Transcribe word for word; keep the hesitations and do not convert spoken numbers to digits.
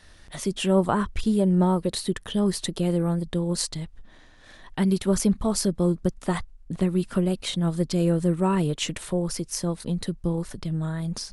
As he drove up, he and Margaret stood close together on the doorstep, and it was impossible but that the recollection of the day of the riot should force itself into both their minds.